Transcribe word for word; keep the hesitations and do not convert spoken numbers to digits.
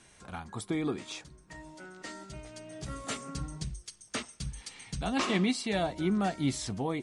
Ranko Stojilović. Današnja emisija ima i svoj